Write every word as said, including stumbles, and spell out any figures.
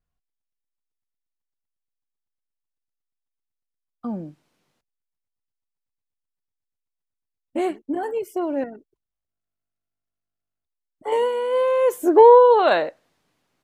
うん。え、何それ。えー、すごい。